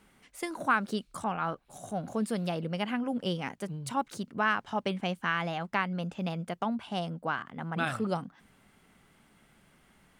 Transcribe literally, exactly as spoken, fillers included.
ซึ่งความคิดของเราของคนส่วนใหญ่หรือแม้กระทั่งลุงเองอ่ะจะชอบคิดว่าพอเป็นไฟฟ้าแล้วการ maintenance จะต้องแพงกว่าน้ำมันเครื่อง